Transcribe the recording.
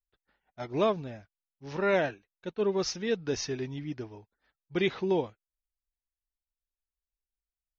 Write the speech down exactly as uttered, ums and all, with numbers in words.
А главное — враль, которого свет доселе не видывал, брехло.